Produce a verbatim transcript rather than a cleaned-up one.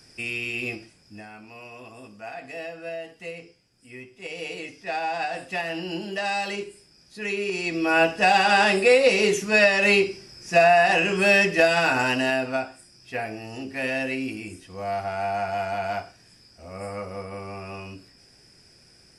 नमो भगवते युतेष्टाचण्डालि श्रीमताङ्गेश्वरि सर्वजानव शङ्करी स्वाहा।